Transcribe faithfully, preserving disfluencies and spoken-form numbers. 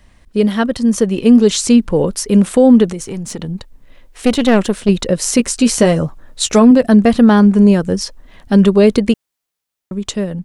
The inhabitants of the English seaports, informed of this incident, fitted out a fleet of sixty sail, stronger and better manned than the others, and awaited the return